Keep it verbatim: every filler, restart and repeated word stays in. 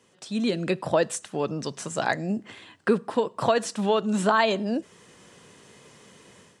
Reptilien gekreuzt wurden sozusagen, gekreuzt worden seien.